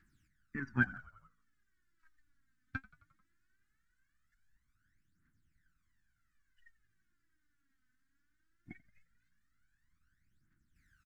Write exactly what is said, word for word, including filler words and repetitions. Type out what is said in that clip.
es buena.